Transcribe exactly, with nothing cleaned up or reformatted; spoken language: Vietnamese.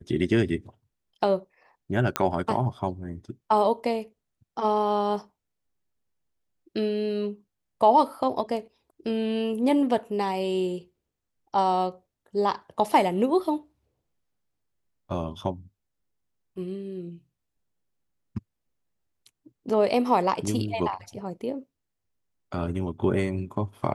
Chị đi trước rồi chị. Ờ. Nhớ là câu hỏi À, có hoặc không này. ờ ok. Ờ, ừm, có hoặc không? Ok. Ừm, nhân vật này ờ, là có phải là nữ không? Ờ không. Ừm. Rồi em hỏi lại chị Nhân hay vật là chị hỏi tiếp? ờ, nhân vật của em có phải